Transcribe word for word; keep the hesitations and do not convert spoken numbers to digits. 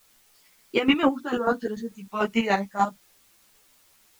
Y a mí me gusta luego hacer ese tipo de actividades cada